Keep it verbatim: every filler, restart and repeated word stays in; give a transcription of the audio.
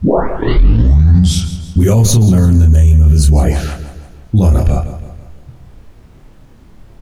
We also learn the name of his wife, Lunaba.